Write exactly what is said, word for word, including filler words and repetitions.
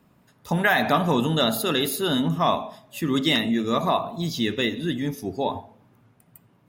同在港口中的色雷斯人号驱逐舰与蛾号一起被日军俘获。